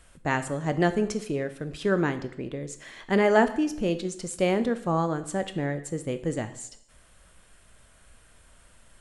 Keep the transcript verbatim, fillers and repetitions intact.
Basil had nothing to fear from pure-minded readers, and I left these pages to stand or fall on such merits as they possessed.